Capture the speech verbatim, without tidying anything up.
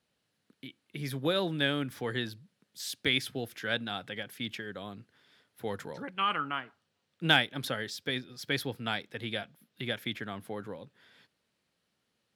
he's well known for his Space Wolf Dreadnought that got featured on Forge World. Dreadnought or Knight? Knight. I'm sorry, Space Space Wolf Knight that he got he got featured on Forge World.